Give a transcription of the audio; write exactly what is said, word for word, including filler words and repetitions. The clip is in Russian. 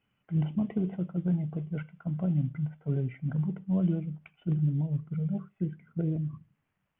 Предусматривается оказание поддержки компаниям, предоставляющим работу молодежи, особенно в малых городах и сельских районах.